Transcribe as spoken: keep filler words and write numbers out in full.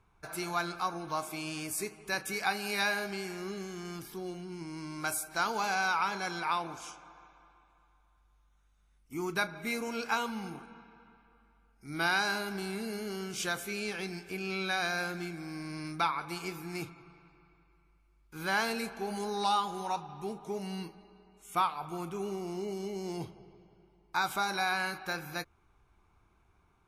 والأرض في ستة أيام ثم استوى على العرش يدبر الأمر ما من شفيع إلا من بعد إذنه ذلكم الله ربكم فاعبدوه أفلا تذكرون